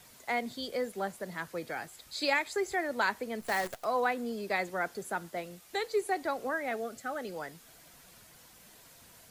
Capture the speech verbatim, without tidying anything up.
and he is less than halfway dressed. She actually started laughing and says, "Oh, I knew you guys were up to something." Then she said, "Don't worry, I won't tell anyone."